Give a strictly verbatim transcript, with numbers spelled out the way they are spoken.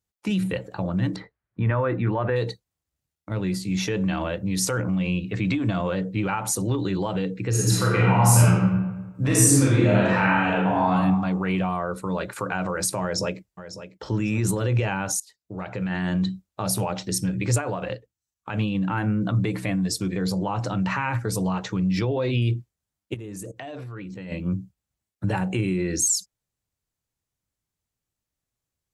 the fifth element. You know it, you love it, or at least you should know it. And you certainly, if you do know it, you absolutely love it because it's freaking awesome. This is a movie that I've had on my radar for like forever, as far as like, as far as like, please let a guest recommend us watch this movie because I love it. I mean, I'm a big fan of this movie. There's a lot to unpack. There's a lot to enjoy. It is everything that is